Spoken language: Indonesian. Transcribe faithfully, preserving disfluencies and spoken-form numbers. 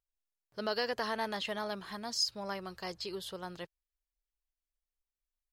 Lembaga Ketahanan Nasional Lemhanas mulai mengkaji usulan revisi